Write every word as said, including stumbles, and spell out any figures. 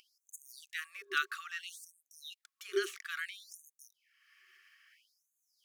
त्यांनी दाखवलेली तिरस्करणी